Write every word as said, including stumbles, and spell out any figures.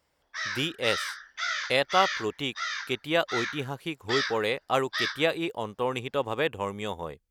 D S: এটা প্ৰতীক কেতিয়া ঐতিহাসিক হৈ পৰে আৰু কেতিয়া ই অন্তৰ্নিহিতভাৱে ধৰ্মীয় হয়?